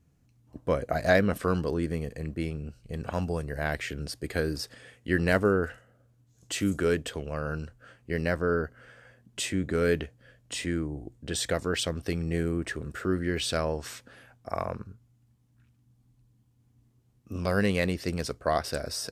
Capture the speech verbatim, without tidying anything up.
But I, I'm a firm believing in being in humble in your actions, because you're never too good to learn. You're never too good to discover something new, to improve yourself. Um, learning anything is a process,